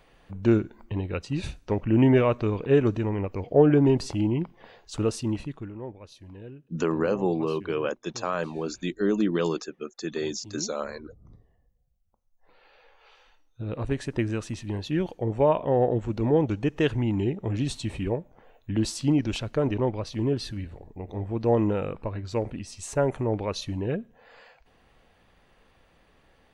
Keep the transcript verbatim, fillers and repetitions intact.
deux est négatif. Donc le numérateur et le dénominateur ont le même signe. Cela signifie que le nombre rationnel... The Revol logo at the time was the early relative of today's design. Euh, avec cet exercice, bien sûr, on, va, on, on vous demande de déterminer, en justifiant, le signe de chacun des nombres rationnels suivants. Donc on vous donne, euh, par exemple, ici cinq nombres rationnels.